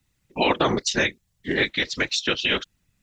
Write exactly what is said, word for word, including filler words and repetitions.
Orada mı çile geçmek istiyorsun yoksa